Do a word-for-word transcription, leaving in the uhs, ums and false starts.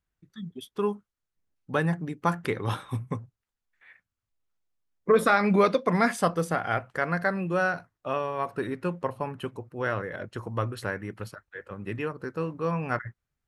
itu justru banyak dipakai loh. Perusahaan gua tuh pernah satu saat, karena kan gua eh, waktu itu perform cukup well ya, cukup bagus lah di perusahaan itu. Jadi waktu itu gua ngerekrut.